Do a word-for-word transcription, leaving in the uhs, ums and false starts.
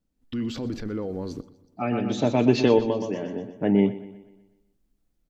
Duygusal bir temeli olmazdı. Aynen bu sefer de şey olmazdı yani. Hani